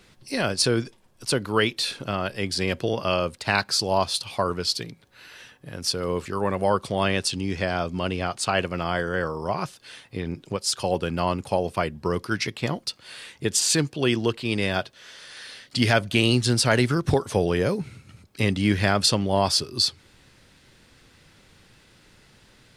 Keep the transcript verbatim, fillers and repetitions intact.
Yeah, so it's a great uh, example of tax loss harvesting. And so if you're one of our clients and you have money outside of an I R A or a Roth in what's called a non-qualified brokerage account, it's simply looking at, do you have gains inside of your portfolio and do you have some losses?